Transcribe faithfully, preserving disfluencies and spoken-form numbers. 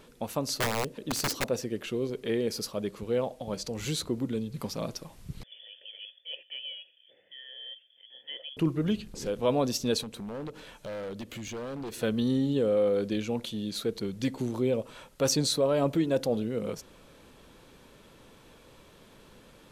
En fin de soirée, il se sera passé quelque chose et ce sera à découvrir en restant jusqu'au bout de la nuit du conservatoire. Tout le public, c'est vraiment à destination de tout le monde, euh, des plus jeunes, des familles, euh, des gens qui souhaitent découvrir, passer une soirée un peu inattendue. Euh.